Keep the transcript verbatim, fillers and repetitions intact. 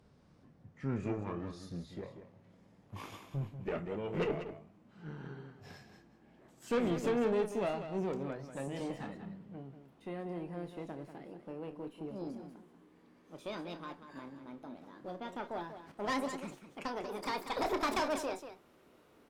最终还是私下，两个都会来。所以你生日那次啊，那次我是蛮蛮精彩的。嗯，学长就是你看到学长的反应，回味过去有什么想法？我学长那趴蛮蛮动人的、啊，我都不要跳过啊！我们刚刚一起看，看过去一直跳跳，他跳过去。